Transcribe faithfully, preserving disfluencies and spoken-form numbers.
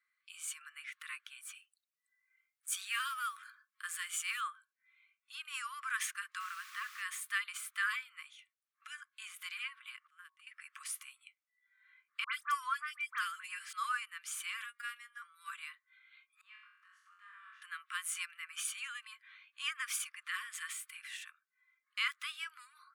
из земных трагедий. Дьявол Азазел, имя и образ которого так и остались тайной, был издревле владыкой пустыни. Это он обитал в ее знойном серо-каменном море, не подземными силами и навсегда застывшим. Это ему